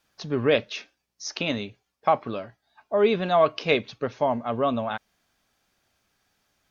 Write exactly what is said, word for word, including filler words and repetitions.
To be rich, skinny, popular, or even wear a cape to perform a random act.